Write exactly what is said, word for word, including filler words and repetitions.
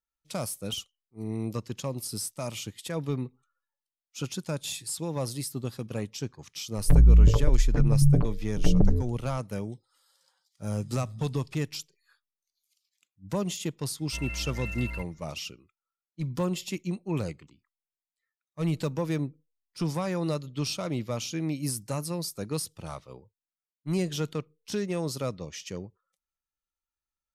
czas też dotyczący starszych. Chciałbym przeczytać słowa z listu do Hebrajczyków, trzynastego rozdziału, siedemnastego wiersza, taką radę dla podopiecznych. Bądźcie posłuszni przewodnikom waszym i bądźcie im ulegli. Oni to bowiem czuwają nad duszami waszymi i zdadzą z tego sprawę. Niechże to czynią z radością,